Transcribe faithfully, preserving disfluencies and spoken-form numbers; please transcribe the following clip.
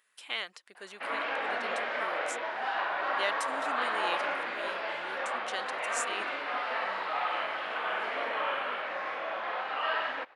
Can't, because you can't put it into words. They're too humiliating for me, and you're too gentle to say them.